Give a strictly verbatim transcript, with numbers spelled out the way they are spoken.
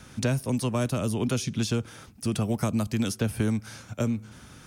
Death und so weiter, also unterschiedliche so Tarotkarten, nach denen ist der Film. Ähm,